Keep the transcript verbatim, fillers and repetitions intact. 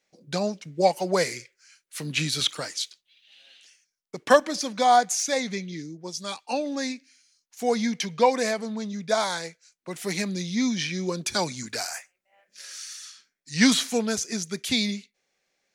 Don't walk away from Jesus Christ. The purpose of God saving you was not only for you to go to heaven when you die, but for him to use you until you die. Usefulness is the key